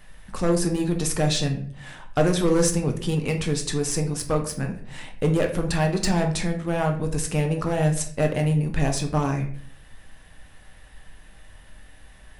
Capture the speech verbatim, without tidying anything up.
Close and eager discussion. Others were listening with keen interest to a single spokesman, and yet from time to time turned round with a scanning glance at any new passer-by.